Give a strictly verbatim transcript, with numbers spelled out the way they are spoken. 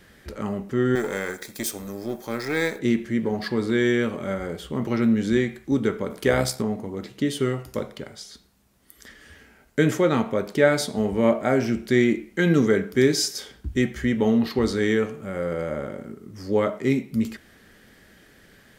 On peut euh, cliquer sur « Nouveau projet » et puis bon, choisir euh, soit un projet de musique ou de podcast. Donc, on va cliquer sur « Podcast ». Une fois dans « Podcast », on va ajouter une nouvelle piste et puis bon, choisir euh, « Voix et micro ».